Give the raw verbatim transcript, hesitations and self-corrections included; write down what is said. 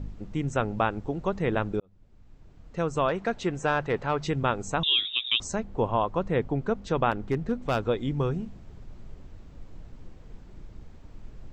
tin rằng bạn cũng có thể làm được. Theo dõi các chuyên gia thể thao trên mạng xã hội, sách của họ có thể cung cấp cho bạn kiến thức và gợi ý mới.